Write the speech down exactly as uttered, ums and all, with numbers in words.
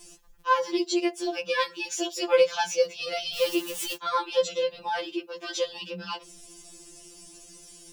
आधुनिक चिकित्सा विज्ञान की एक सबसे बड़ी खासियत ये रही है कि किसी आम या जटिल बीमारी के पता चलने के बाद